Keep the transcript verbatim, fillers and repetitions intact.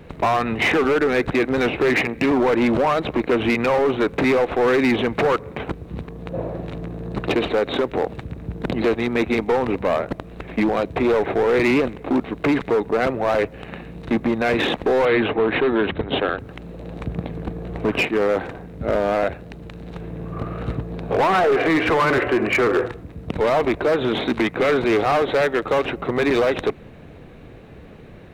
on sugar to make the administration do what he wants because he knows that P L four eighty is important. Just that simple. He doesn't even make any bones about it. If you want P L four eighty and Food for Peace program, why, you be nice boys where sugar is concerned. Which, uh, uh, why is he so interested in sugar? Well, because it's because the House Agriculture Committee likes to